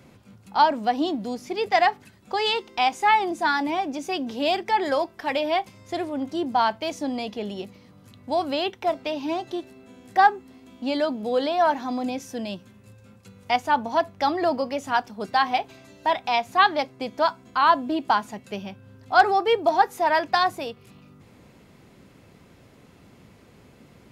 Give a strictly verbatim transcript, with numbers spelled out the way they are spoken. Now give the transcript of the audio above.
और वहीं दूसरी तरफ कोई एक ऐसा इंसान है जिसे घेर कर लोग खड़े हैं सिर्फ उनकी बातें सुनने के लिए। वो वेट करते हैं कि कब ये लोग बोले और हम उन्हें सुने। ऐसा बहुत कम लोगों के साथ होता है, पर ऐसा व्यक्तित्व आप भी पा सकते हैं, और वो भी बहुत सरलता से।